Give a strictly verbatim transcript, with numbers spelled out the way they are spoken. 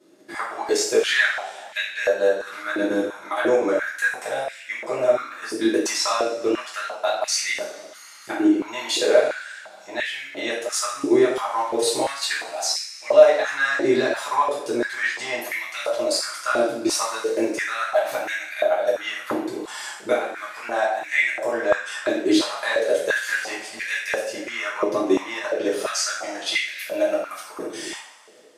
حق استرجاع المعلومة حتى يمكننا الاتصال بالنقطة الأصلية. يعني منين الشباب ينجم يتصل ويقع رابورسمون في الأصل. والله احنا إلى آخر وقت متواجدين في منطقة تونس كرتال بصدد انتظار الفنان العالمية. كنت بعد ما كنا انهينا كل الإجراءات الترتيبية والتنظيمية اللي خاصة بمجيء الفنان المذكور.